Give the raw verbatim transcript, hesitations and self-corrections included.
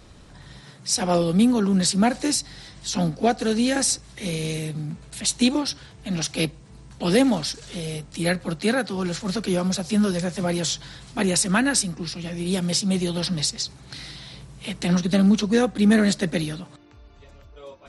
Sábado, domingo, lunes y martes son cuatro días eh, festivos en los que podemos eh, tirar por tierra todo el esfuerzo que llevamos haciendo desde hace varias, varias semanas, incluso ya diría mes y medio, dos meses. Eh, tenemos que tener mucho cuidado primero en este periodo.